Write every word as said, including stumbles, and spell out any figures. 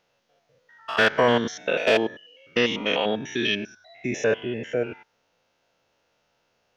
I promise that I will pay my own fees, he said to himself.